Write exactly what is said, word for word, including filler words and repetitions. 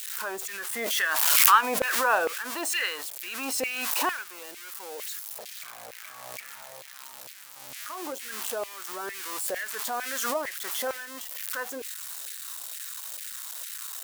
Post in the future. I'm Yvette Rowe, and this is B B C Caribbean Report. Congressman Charles Rangel says the time is ripe to challenge President